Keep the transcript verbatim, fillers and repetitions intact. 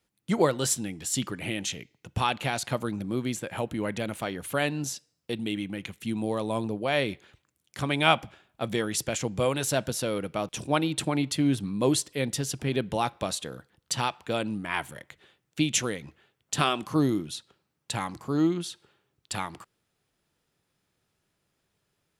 You are listening to Secret Handshake, the podcast covering the movies that help you identify your friends and maybe make a few more along the way. Coming up, a very special bonus episode about twenty twenty-two's most anticipated blockbuster, Top Gun Maverick, featuring Tom Cruise. Tom Cruise? Tom Cruise.